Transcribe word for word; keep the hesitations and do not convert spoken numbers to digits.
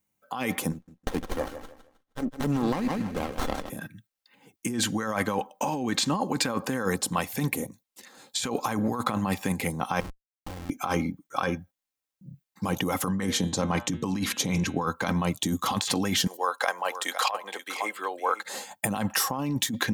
I can take care of it. And when the light bulb got in is where I go, oh, it's not what's out there, it's my thinking. So I work on my thinking. I, I, I might do affirmations. I might do belief change work. I might do constellation work. I might do cognitive behavioral work. And I'm trying to